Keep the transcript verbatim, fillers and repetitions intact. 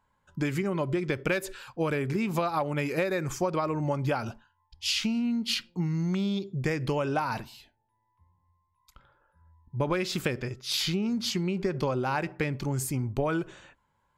devine un obiect de preț, o relivă a unei ere în fotbalul mondial. cinci mii de dolari. Bă, băieți și fete, cinci mii de dolari pentru un simbol